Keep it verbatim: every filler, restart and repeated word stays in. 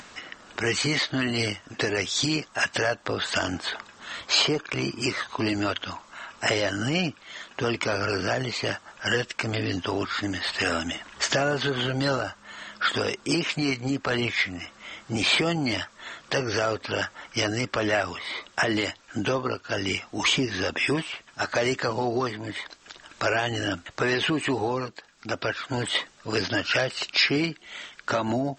Протиснули дураки отряд повстанцев, секли их кулеметов, а яны только огрызалися редкими винтовочными стрелами. Стало зразумела, что ихние дни полічены. Не сёння, так завтра яны полягуць. Але добра, калі усіх заб'юць, а калі каго возьмуць параненым, повезуть у город, да пачнуць вызначаць, чый, кому